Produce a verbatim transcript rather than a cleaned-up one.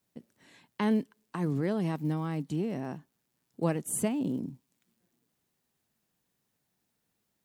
And I really have no idea what it's saying.